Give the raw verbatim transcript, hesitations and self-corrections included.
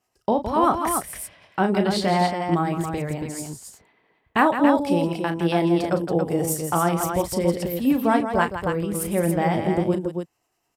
or parks. I'm going to share my experience. Out walking at the end of August, I spotted a few ripe blackberries here and there in the wood.